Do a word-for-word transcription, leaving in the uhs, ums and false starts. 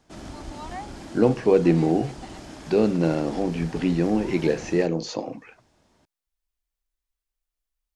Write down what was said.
L'emploi des mots donne un rendu brillant et glacé à l'ensemble.